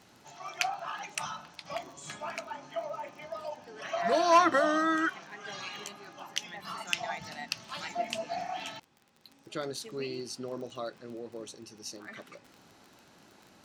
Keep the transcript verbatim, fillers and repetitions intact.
Norbert! We're trying to squeeze Normal Heart and Warhorse into the same couplet.